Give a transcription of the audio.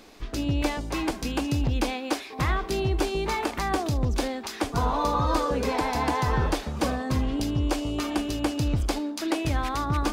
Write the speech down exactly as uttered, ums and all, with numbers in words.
Happy B-Day, happy B-Day, Elsbeth. Oh yeah, feliz cumpleaños.